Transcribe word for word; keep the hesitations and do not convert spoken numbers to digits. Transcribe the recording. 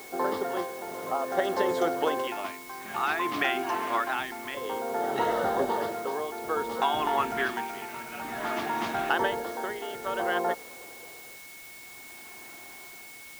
Principally, uh, paintings with blinky lights. I make, or I made, the world's first all-in-one beer machine. I make three D photographic